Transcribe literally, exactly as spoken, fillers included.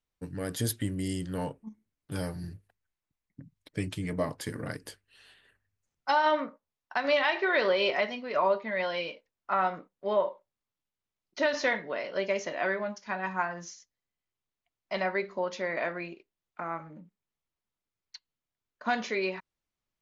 It might just be me not um thinking about it right. Um, I mean, I can relate. I think we all can relate. Um, well, to a certain way. Like I said, everyone's kind of has in every culture, every um country